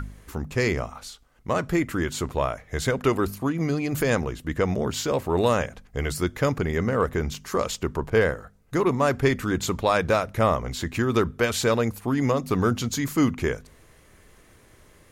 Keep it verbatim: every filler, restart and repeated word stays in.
from chaos. My Patriot Supply has helped over three million families become more self-reliant and is the company Americans trust to prepare. Go to my patriot supply dot com and secure their best-selling three-month emergency food kit.